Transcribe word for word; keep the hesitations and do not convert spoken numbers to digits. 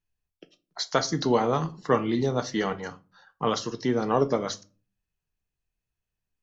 Està situada front l'illa de Fiònia, a la sortida nord de l'estret.